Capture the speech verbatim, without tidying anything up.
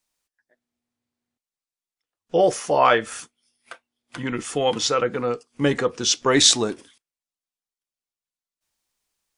all five unit forms that are going to make up this bracelet